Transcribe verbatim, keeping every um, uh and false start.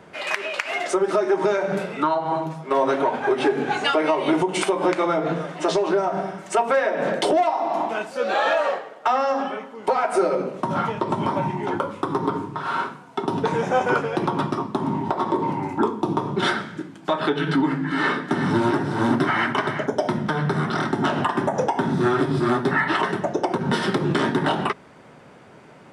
Ça mettra que t'es prêt? Non. Non, d'accord, ok. C'est pas grave, mais il faut que tu sois prêt quand même. Ça change rien. Ça fait trois, un, battle. Pas prêt du tout.